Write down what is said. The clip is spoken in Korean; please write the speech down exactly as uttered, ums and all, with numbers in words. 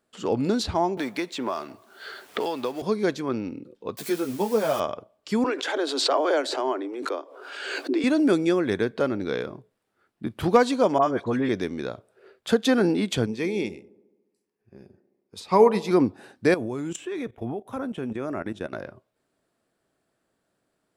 없는 상황도 있겠지만 또 너무 허기가 지면 어떻게든 먹어야 기운을 차려서 싸워야 할 상황 아닙니까? 근데 이런 명령을 내렸다는 거예요. 두 가지가 마음에 걸리게 됩니다. 첫째는 이 전쟁이 사울이 지금 내 원수에게 보복하는 전쟁은 아니잖아요.